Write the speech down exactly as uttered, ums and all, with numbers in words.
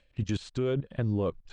He just stood and looked.